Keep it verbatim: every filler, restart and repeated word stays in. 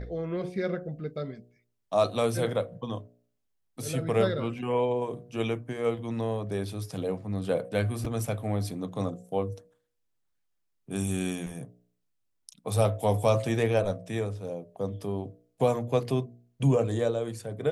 o no cierra completamente. Ah, la Pero bisagra, bueno, sí, la por ejemplo, bisagra, yo, yo le pido alguno de esos teléfonos, ya, ya que usted me está convenciendo con el Fold, eh, o sea, ¿cu- ¿cuánto hay de garantía? O sea, ¿cuánto, cuán- cuánto duraría la bisagra?